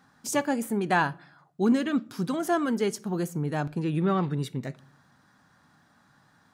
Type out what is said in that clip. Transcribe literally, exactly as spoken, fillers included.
시작하겠습니다. 오늘은 부동산 문제 짚어보겠습니다. 굉장히 유명한 분이십니다.